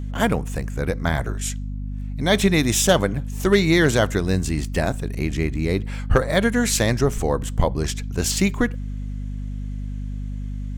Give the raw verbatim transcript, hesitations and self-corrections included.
I don't think that it matters. In nineteen eighty-seven, three years after Lindsay's death at age eighty-eight, her editor Sandra Forbes published The Secret